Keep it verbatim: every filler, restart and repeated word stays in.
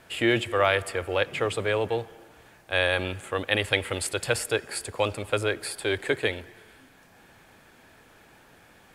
Huge variety of lectures available, um, from anything from statistics to quantum physics to cooking.